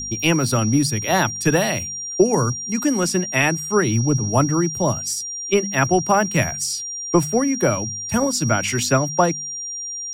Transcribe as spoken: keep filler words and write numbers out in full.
the Amazon Music app today. Or you can listen ad-free with Wondery Plus in Apple Podcasts. Before you go, tell us about yourself by